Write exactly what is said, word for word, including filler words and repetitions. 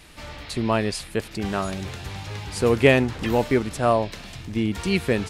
to minus fifty-nine. So again, you won't be able to tell the defense